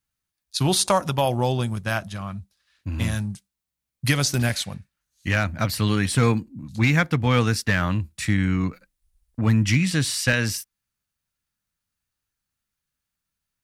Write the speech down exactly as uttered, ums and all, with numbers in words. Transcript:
So we'll start the ball rolling with that, John, mm-hmm. and give us the next one. Yeah, absolutely. So we have to boil this down to when Jesus says